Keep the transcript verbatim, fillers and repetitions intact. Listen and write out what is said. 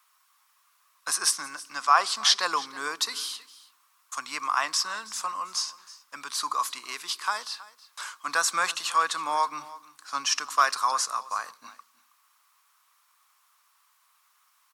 Es ist eine Weichenstellung nötig von jedem Einzelnen von uns in Bezug auf die Ewigkeit. Und das möchte ich heute Morgen so ein Stück weit rausarbeiten.